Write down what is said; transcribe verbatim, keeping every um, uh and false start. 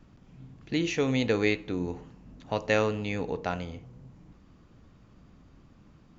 Please Show Me The Way to Hotel New Otani